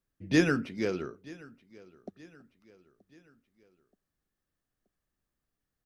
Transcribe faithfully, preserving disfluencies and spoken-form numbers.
dinner together, dinner together, dinner together, dinner together.